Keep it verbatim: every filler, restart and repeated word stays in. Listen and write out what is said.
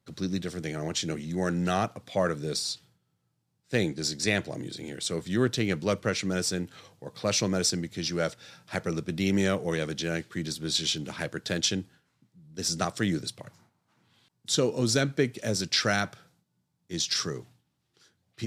completely different thing. And I want you to know you are not a part of this thing, this example I'm using here. So if you are taking a blood pressure medicine or cholesterol medicine because you have hyperlipidemia or you have a genetic predisposition to hypertension, this is not for you, this part. So Ozempic as a trap is true.